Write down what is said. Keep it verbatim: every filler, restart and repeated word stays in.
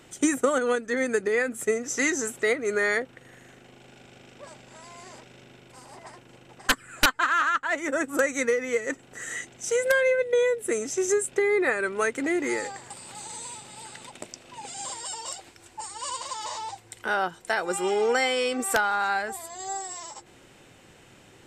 He's the only one doing the dancing. She's just standing there. He looks like an idiot. She's not even dancing. She's just staring at him like an idiot. Oh, that was lame sauce.